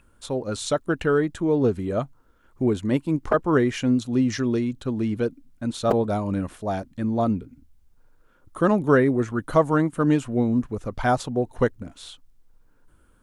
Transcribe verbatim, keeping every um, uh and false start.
as secretary to Olivia, who was making preparations leisurely to leave it and settle down in a flat in London. Colonel Grey was recovering from his wound with a passable quickness.